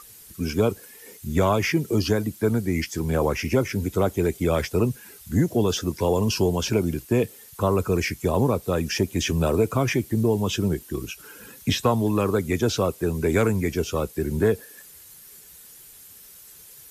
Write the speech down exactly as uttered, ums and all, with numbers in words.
Rüzgar yağışın özelliklerini değiştirmeye başlayacak. Çünkü Trakya'daki yağışların büyük olasılıkla havanın soğumasıyla birlikte karla karışık yağmur, hatta yüksek kesimlerde kar şeklinde olmasını bekliyoruz. İstanbullarda gece saatlerinde, yarın gece saatlerinde